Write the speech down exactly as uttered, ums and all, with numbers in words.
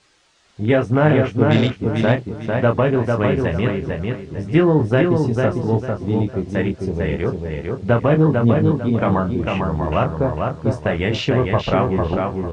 Я знаю, я что знаю, великий царь, царь добавил свои заметки, заметки, сделал записи со слов великой царицы Ваерет, добавил, добавил и командующего Маларка и стоящего по правую руку